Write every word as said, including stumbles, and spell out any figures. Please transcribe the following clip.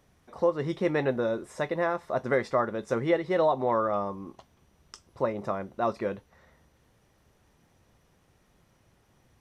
closer. He came in in the second half at the very start of it, so he had he had a lot more um, playing time. That was good.